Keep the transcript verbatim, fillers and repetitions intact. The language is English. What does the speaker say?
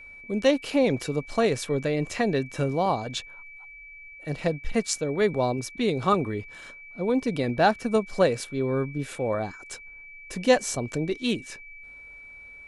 When they came to the place where they intended to lodge, and had pitched their wigwams, being hungry, I went again back to the place we were before at, to get something to eat.